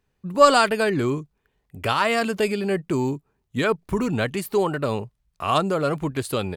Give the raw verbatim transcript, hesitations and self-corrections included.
Football ఆటగాళ్లు గాయాలు తగిలినట్టు ఎప్పుడూ నటిస్తూ ఉండడం ఆందోళన పుట్టిస్తోంది.